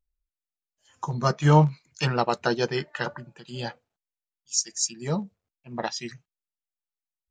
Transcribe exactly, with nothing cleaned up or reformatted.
Combatió en la batalla de Carpintería y se exilió en Brasil.